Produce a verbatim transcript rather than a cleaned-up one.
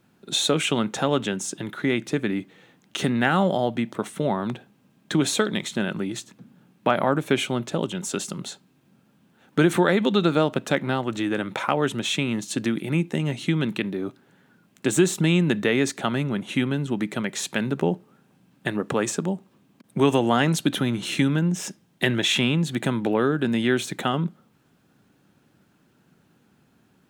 social intelligence, and creativity can now all be performed, to a certain extent at least, by artificial intelligence systems. But if we're able to develop a technology that empowers machines to do anything a human can do, does this mean the day is coming when humans will become expendable and replaceable? Will the lines between humans and machines become blurred in the years to come?